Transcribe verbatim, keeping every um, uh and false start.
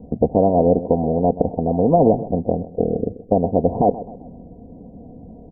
empezaron a ver como una persona muy mala. Entonces, bueno, se dejaron.